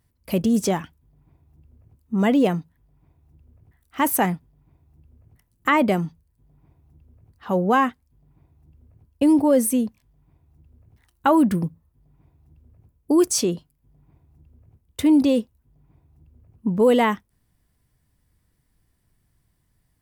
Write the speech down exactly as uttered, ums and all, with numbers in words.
Khadija, Maryam, Hassan, Adam, Hauwa, Ingozi, Audu, Uche, Tunde, Bola.